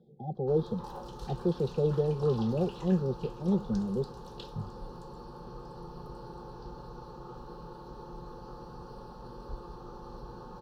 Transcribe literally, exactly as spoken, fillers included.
Operation. Officials say there was no injury to any crew members.